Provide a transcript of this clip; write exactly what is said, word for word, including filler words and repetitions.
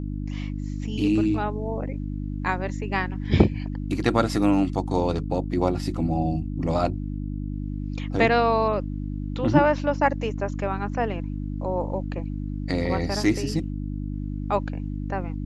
Sí, por Y, favor. A ver si gano. ¿y qué te parece con un poco de pop, igual así como global? ¿Está bien? Pero, ¿tú Ujú. sabes los artistas que van a salir? ¿O, o qué? ¿O va a Eh, ser sí, sí, así? sí. Ok, está bien.